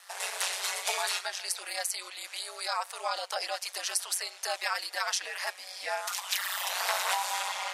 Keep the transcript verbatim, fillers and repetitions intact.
وعلى المجلس الرئاسي الليبي يعثر على طائرات تجسس تابعة لداعش الإرهابية.